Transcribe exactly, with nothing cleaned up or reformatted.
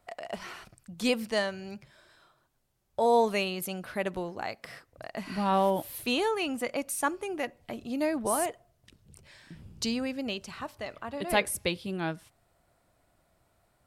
uh, give them all these incredible like well, feelings. It's something that, you know what, do you even need to have them? I don't it's know. It's like speaking of